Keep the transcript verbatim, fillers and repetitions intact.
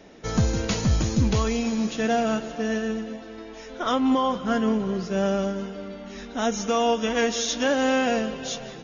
با این که رفته اما هنوزم از داغ عشقش